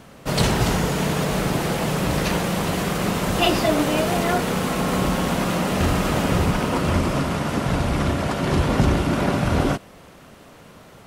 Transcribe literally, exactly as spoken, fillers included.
Okay, so we hear me now?